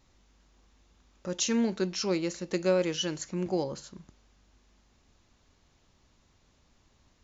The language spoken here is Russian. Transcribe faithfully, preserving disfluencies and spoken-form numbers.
почему ты джой если ты говоришь женским голосом